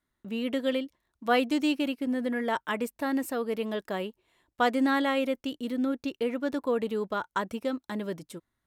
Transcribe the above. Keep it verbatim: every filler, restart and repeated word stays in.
വീടുകളിൽ വൈദ്യുതീകരിക്കുന്നതിനുള്ള അടിസ്ഥാന സൗകര്യങ്ങൾക്കായി പതിനാലായിരത്തിഇരുന്നൂറ്റിഎഴുപത് കോടി രൂപ അധികം അനുവദിച്ചു.